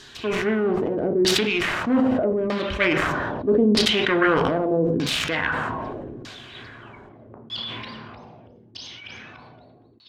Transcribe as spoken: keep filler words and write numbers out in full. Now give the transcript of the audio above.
Kangaroos and other cities sniff around the place, looking to take away animals and staff.